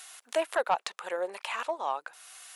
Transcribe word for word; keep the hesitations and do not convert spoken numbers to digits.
They forgot to put her in the catalog.